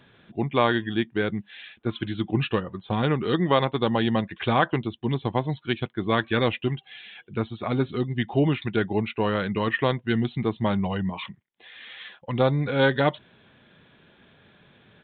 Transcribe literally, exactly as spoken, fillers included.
Grundlage gelegt werden, dass wir diese Grundsteuer bezahlen. Und irgendwann hatte da mal jemand geklagt und das Bundesverfassungsgericht hat gesagt, ja, das stimmt, das ist alles irgendwie komisch mit der Grundsteuer in Deutschland, wir müssen das mal neu machen. Und dann äh, gab es